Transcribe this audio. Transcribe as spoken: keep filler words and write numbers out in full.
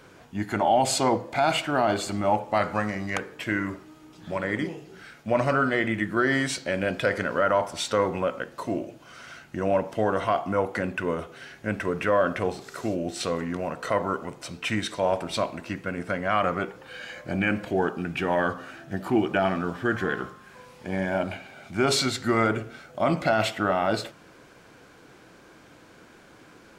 You can also pasteurize the milk by bringing it to one eighty, one hundred eighty degrees, and then taking it right off the stove and letting it cool. You don't want to pour the hot milk into a into a jar until it cools, so you want to cover it with some cheesecloth or something to keep anything out of it, and then pour it in a jar and cool it down in the refrigerator. And this is good unpasteurized.